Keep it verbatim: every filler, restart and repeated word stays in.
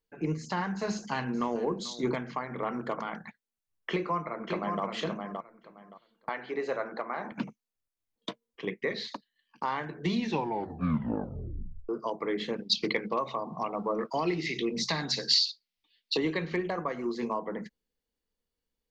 instances and nodes, you can find run command. Click on run Click command on option, run command, and here is a run command. Click this, and these all of operations we can perform on our all E C two instances. So you can filter by using operating